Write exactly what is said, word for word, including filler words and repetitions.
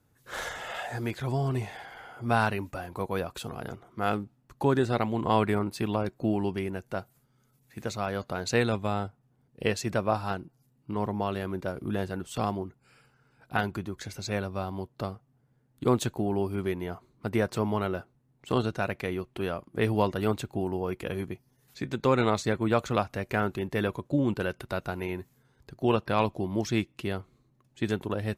Ja mikrofoni väärinpäin koko jakson ajan. Mä koitin saada mun audion sillä lailla kuuluviin, että sitä saa jotain selvää. Ei sitä vähän normaalia, mitä yleensä nyt saa mun änkytyksestä selvää, mutta Jontse kuuluu hyvin ja mä tiedän, että se on monelle, se on se tärkeä juttu ja ei huolta, Jontse kuuluu oikein hyvin. Sitten toinen asia, kun jakso lähtee käyntiin, teille, jotka kuuntelette tätä, niin te kuulette alkuun musiikkia, sitten tulee